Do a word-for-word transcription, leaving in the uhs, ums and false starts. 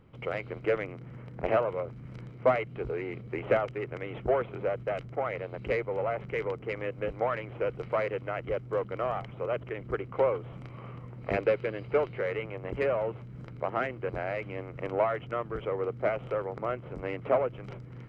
strength and giving a hell of a fight to the, the South Vietnamese forces at that point. And the cable, the last cable that came in mid-morning said the fight had not yet broken off. So that's getting pretty close. And they've been infiltrating in the hills behind Da Nang in, in large numbers over the past several months, and the intelligence